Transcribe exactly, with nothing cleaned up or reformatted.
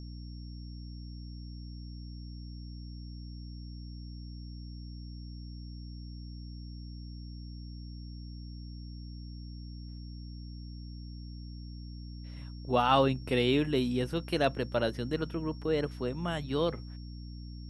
Wow, increíble. Y eso que la preparación del otro grupo era- fue mayor.